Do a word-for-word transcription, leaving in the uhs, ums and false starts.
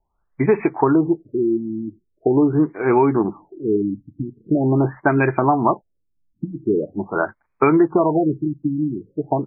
Birisi kolojik e, kolojik evoidance e, onlama sistemleri falan var. Bir şey var mesela. Öndeki arabanın için değil. Sen